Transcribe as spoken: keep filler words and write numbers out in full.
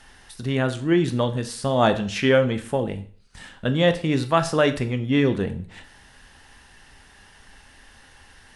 that he has reason on his side and she only folly, and yet he is vacillating and yielding.